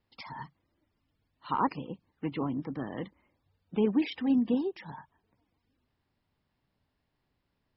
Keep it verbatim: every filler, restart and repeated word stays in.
her. Hardly, rejoined the bird. They wish to engage her.